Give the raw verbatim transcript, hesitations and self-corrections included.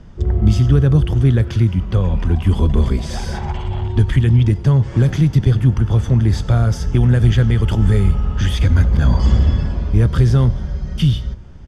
Mais il doit d'abord trouver la clé du temple d'Uroboris. Depuis la nuit des temps, la clé était perdue au plus profond de l'espace et on ne l'avait jamais retrouvée jusqu'à maintenant. Et à présent, qui